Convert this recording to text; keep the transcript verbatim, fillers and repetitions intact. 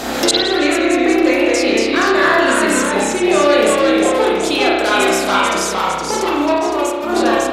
Independente, análises, opiniões, o porquê atrás dos fatos, fatos.